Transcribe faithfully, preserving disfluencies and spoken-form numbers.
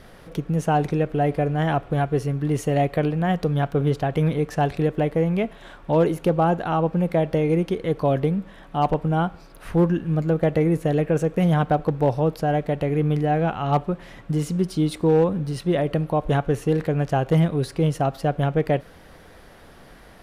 कितने साल के लिए अप्लाई करना है आपको यहाँ पे सिंपली सेलेक्ट कर लेना है। तो हम यहाँ पे भी स्टार्टिंग में एक साल के लिए अप्लाई करेंगे और इसके बाद आप अपने कैटेगरी के अकॉर्डिंग आप अपना फूड मतलब कैटेगरी सेलेक्ट कर सकते हैं। यहाँ पे आपको बहुत सारा कैटेगरी मिल जाएगा। आप जिस भी चीज़ को जिस भी आइटम को आप यहाँ पे सेल करना चाहते हैं उसके हिसाब से आप यहाँ पे